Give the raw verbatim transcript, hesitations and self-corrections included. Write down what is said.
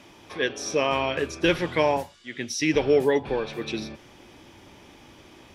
It's uh, it's difficult. You can see the whole road course, which is